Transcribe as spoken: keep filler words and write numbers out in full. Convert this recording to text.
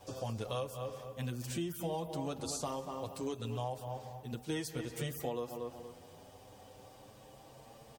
upon the earth, and if the tree fall toward the south or toward the north, in the place where the tree falleth,